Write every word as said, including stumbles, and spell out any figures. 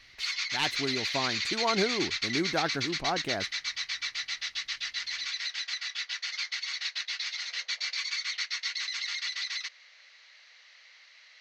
That's where you'll find Two on Who, the new Doctor Who podcast.